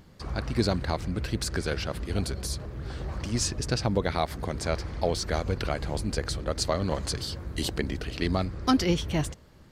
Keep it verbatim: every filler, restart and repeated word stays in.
hat die Gesamthafen-Betriebsgesellschaft ihren Sitz. Dies ist das Hamburger Hafenkonzert, Ausgabe dreitausendsechshundertzweiundneunzig. Ich bin Dietrich Lehmann. Und ich, Kerstin.